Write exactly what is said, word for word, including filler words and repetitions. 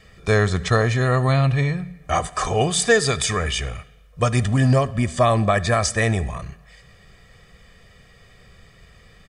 There's a treasure around here? Of course there's a treasure, but it will not be found by just anyone.